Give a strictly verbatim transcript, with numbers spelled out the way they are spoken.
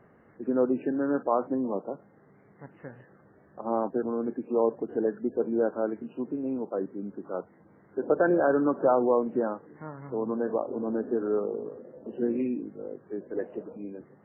लेकिन ऑडिशन में मैं पास नहीं हुआ था। अच्छा। हाँ, फिर उन्होंने किसी और को सेलेक्ट भी कर लिया था, लेकिन शूटिंग नहीं हो पाई थी उनके साथ। फिर पता नहीं, आई डोंट नो क्या हुआ उनके यहाँ। हाँ, हाँ। तो उन्होंने उन्होंने फिर मुझे ही सेलेक्ट किया।